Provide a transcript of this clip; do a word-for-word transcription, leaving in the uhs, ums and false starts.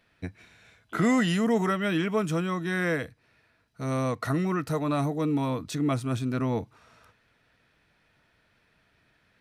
그 이후로 그러면 일본 전역에 어, 강물을 타거나 혹은 뭐 지금 말씀하신 대로